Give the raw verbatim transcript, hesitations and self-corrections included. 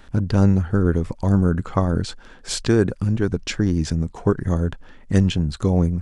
A dun herd of armored cars stood under the trees in the courtyard, engines going.